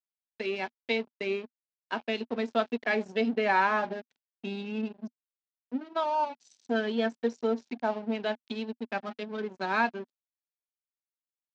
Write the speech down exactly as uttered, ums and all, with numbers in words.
a feder, a pele começou a ficar esverdeada e nossa, e as pessoas ficavam vendo aquilo, ficavam aterrorizadas.